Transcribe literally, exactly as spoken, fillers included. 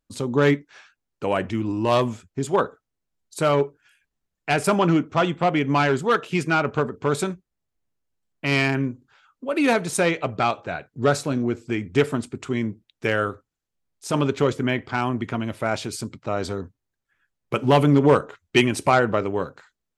so great, though I do love his work. So as someone who probably, probably admires work, he's not a perfect person. And what do you have to say about that, wrestling with the difference between their, some of the choice they make, Pound becoming a fascist sympathizer, but loving the work, being inspired by the work?